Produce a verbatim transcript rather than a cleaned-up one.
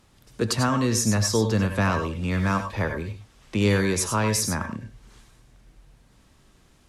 The town is nestled in a valley near Mount Perry, the area's highest mountain.